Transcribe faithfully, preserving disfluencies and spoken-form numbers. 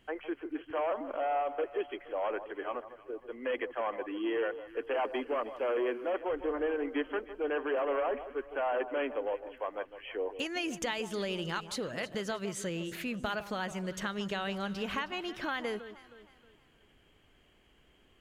anxious at this time, uh, but just excited, to be honest. It's a mega time of the year. It's our big one, so yeah, there's no point doing anything different than every other race, but uh, it means a lot, this one, that's for sure. In these days leading up to it, there's obviously a few butterflies in the tummy going on. Do you have any kind of